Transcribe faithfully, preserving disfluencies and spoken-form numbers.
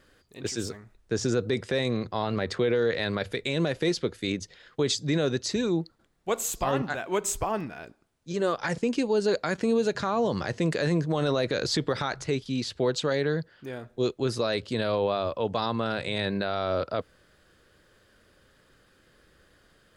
This is this is a big thing on my Twitter and my and my Facebook feeds, which, you know, the two. What spawned are, that? What spawned that? You know, I think it was a I think it was a column. I think I think one of like a super hot takey sports writer. Yeah, w- was like, you know, uh, Obama and uh, uh,